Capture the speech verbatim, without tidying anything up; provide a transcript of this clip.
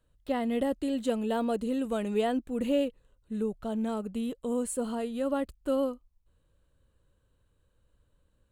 कॅनडातील जंगलामधील वणव्यांपुढे लोकांना अगदी असहाय्य वाटतं.